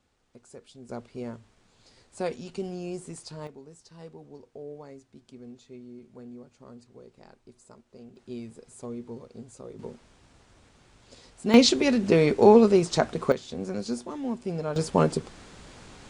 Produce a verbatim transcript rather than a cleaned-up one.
exceptions up here. So you can use this table. This table will always be given to you when you are trying to work out if something is soluble or insoluble. So now you should be able to do all of these chapter questions, and there's just one more thing that I just wanted to